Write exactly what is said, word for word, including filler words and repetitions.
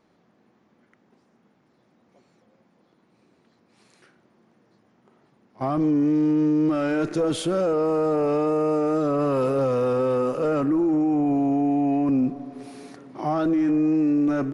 عَمَّ يَتَسَاءَلُونَ عَنِ النَّبَإِ